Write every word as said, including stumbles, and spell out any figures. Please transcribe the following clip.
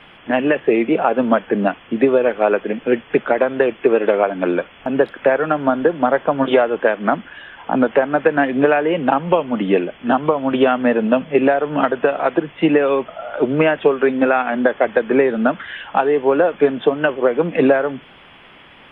நல்ல செய்தி அது மட்டும்தான். இதுவரை காலத்திலும் எட்டு கடந்த எட்டு வருட காலங்கள்ல அந்த தருணம் வந்து மறக்க முடியாத தருணம். அந்த தருணத்தை நான் எங்களாலேயே நம்ப முடியல, நம்ப முடியாம இருந்தோம். எல்லாரும் அடுத்த அதிர்ச்சியில உண்மையா சொல்றீங்களா என்ற கட்டத்திலே இருந்தோம். அதே போல சொன்ன பிறகும் எல்லாரும்